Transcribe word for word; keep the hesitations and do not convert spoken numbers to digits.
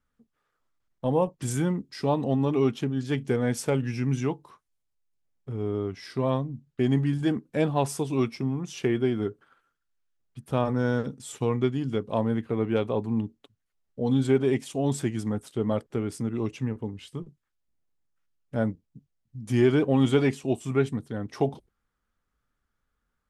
Ama bizim şu an onları ölçebilecek deneysel gücümüz yok. Ee, şu an benim bildiğim en hassas ölçümümüz şeydeydi. Bir tane CERN'de değil de Amerika'da bir yerde, adını unuttum. Onun üzeri eksi on sekiz metre mertebesinde bir ölçüm yapılmıştı. Yani diğeri on üzeri eksi otuz beş metre. Yani çok